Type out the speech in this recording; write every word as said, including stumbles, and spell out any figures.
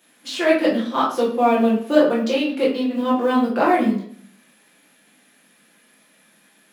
Sure I couldn't hop so far on one foot when Jane couldn't even hop around the garden.